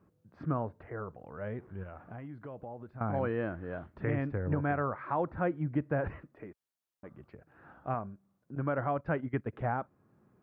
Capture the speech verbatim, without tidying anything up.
smells terrible, right? Yeah. I use Gulp all the time. Oh, yeah, yeah. Tastes and terrible. No matter how tight you get that, taste might get you. Um, no matter how tight you get the cap,